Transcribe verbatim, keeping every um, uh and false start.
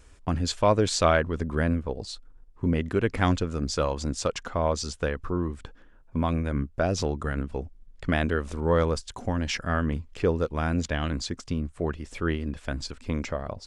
On his father's side were the Grenvilles, who made good account of themselves in such cause as they approved, among them Basil Grenville, commander of the Royalist Cornish army, killed at Lansdowne in sixteen forty-three in defence of King Charles.